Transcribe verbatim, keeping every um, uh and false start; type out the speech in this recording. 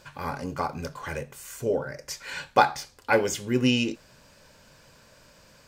uh, and gotten the credit for it. But I was really